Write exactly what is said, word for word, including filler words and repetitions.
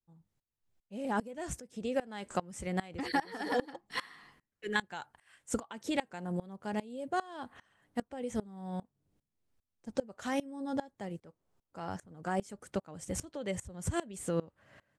えー、上げ出すとキリがないかもしれないですけど、そのなんかすごい明らかなものから言えば、やっぱりその例えば買い物だったりとか、その外食とかをして外でそのサービスを